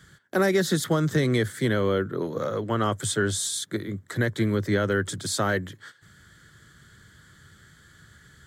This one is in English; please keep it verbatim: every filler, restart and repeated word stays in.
And I guess it's one thing if, you know, a, a, one officer's connecting with the other to decide